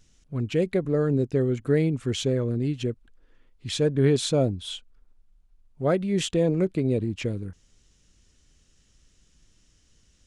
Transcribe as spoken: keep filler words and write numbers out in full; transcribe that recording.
When Jacob learned that there was grain for sale in Egypt, he said to his sons, "Why do you stand looking at each other?"